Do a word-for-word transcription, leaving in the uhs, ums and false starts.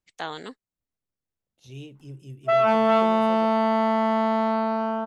estado, ¿no? Sí, y y y va un poquito más allá.